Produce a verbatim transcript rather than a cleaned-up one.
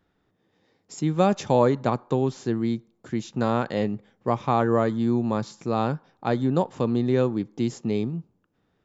Siva Choy Dato Sri Krishna and Rahayu Mahzam are you not familiar with these name